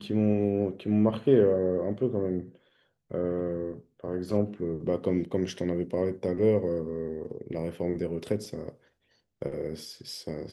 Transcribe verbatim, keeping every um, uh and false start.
qui m'ont qui m'ont marqué euh, un peu quand même. Euh, par exemple, euh, bah, comme, comme je t'en avais parlé tout à l'heure, euh, la réforme des retraites, ça, euh, c'est- ça,